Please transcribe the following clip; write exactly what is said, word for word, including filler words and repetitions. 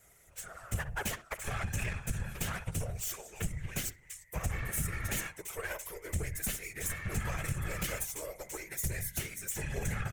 The crowd couldn't wait to see this. Nobody been much longer waiting since Jesus.